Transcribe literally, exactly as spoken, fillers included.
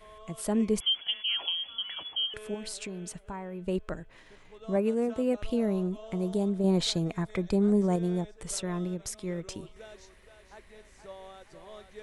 At some distance, four streams of fiery vapor, regularly appearing and again vanishing after dimly lighting up the surrounding obscurity.